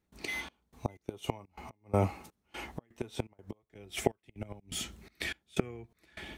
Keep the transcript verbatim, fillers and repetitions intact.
like this one. I'm going to write this in my book as fourteen ohms. So